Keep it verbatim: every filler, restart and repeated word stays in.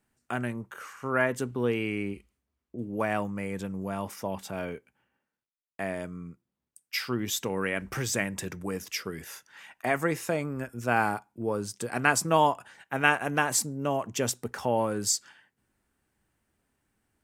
an incredibly well made and well thought out um true story, and presented with truth. Everything that was and that's not and that and that's not just because